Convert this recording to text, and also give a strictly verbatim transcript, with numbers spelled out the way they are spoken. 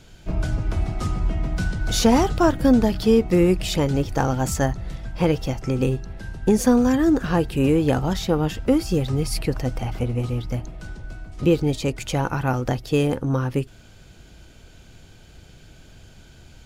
Şəhər parkındakı böyük şənlik dalğası, hərəkətlilik, insanların hayküyü yavaş-yavaş öz yerini sükuta təhvil verirdi. Bir neçə küçə aralıdakı mavi